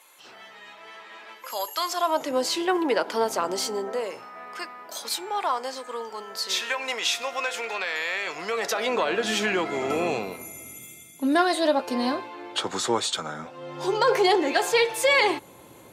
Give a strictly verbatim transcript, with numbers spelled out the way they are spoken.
그 어떤 사람한테만 신령님이 나타나지 않으시는데 그게 거짓말을 안 해서 그런 건지. 신령님이 신호 보내준 거네. 운명의 짝인 거 알려주시려고. 운명의 수레바퀴네요? 저 무서워하시잖아요. 엄만 그냥 내가 싫지?